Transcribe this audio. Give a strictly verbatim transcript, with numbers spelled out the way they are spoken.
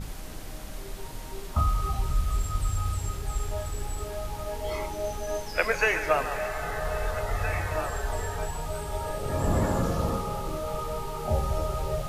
Let me say something.